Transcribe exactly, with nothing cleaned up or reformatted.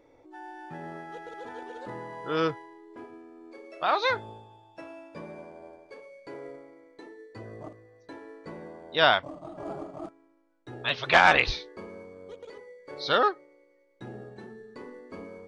Uh, Bowser? Yeah. I forgot it. Sir?